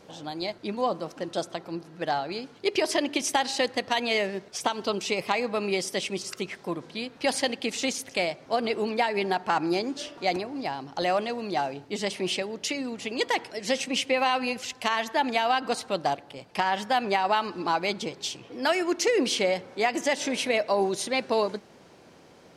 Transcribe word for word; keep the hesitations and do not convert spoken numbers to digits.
Żona, nie? I młodo w ten czas taką wybrali. I piosenki starsze, te panie stamtąd przyjechają, bo my jesteśmy z tych kurpi. Piosenki wszystkie, one umiały na pamięć. Ja nie umiałam, ale one umiały. I żeśmy się uczyli, uczyli. Nie tak, żeśmy śpiewały, każda miała gospodarkę. Każda miała małe dzieci. No i uczyłem się, jak zeszłyśmy o ósmej po